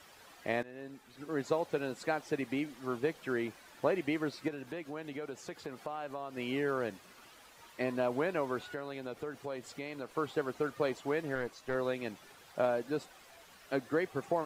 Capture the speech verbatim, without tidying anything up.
And it resulted in a Scott City Beaver victory. Lady Beavers get a big win to go to six and five on the year and and uh, win over Sterling in the third place game, their first ever third place win here at Sterling, and uh, just a great performance.